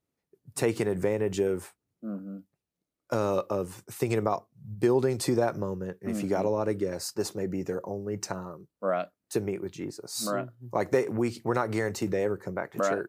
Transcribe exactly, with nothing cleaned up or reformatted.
taking advantage of mm-hmm. uh, of thinking about building to that moment. And mm-hmm. if you got a lot of guests, this may be their only time right. to meet with Jesus. Right. Like they, we, we're not guaranteed they ever come back to right. church.